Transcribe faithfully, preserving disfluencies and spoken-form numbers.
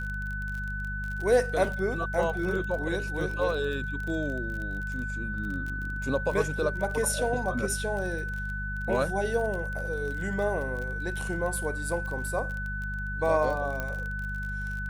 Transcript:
Ouais, un peu, un peu, oui, oui. Et du coup, tu, tu, tu n'as pas Mais rajouté la... Ma question, ma question est, en ouais. voyant euh, l'humain, euh, l'être humain soi-disant comme ça, bah,